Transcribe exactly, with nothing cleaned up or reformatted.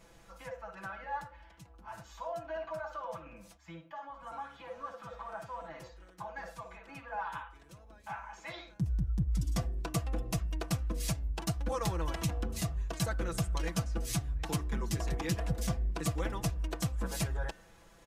Fiestas de Navidad al son del corazón. Sintamos la magia en nuestros corazones con esto que vibra así. Bueno, bueno, bueno. Saquen a sus parejas porque lo que se viene es bueno. Se metió ya.